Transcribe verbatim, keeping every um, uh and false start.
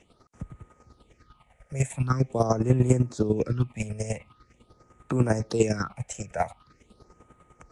Mi fanaupa Lian Lian cu a nupi nih tunaite ah a thi tak.